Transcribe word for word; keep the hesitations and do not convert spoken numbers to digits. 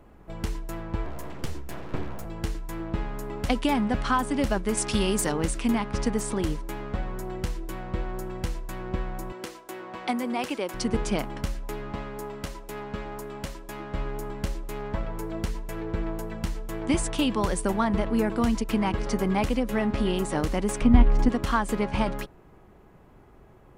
Again, the positive of this piezo is connect to the sleeve, and the negative to the tip. This cable is the one that we are going to connect to the negative rim piezo that is connected to the positive head.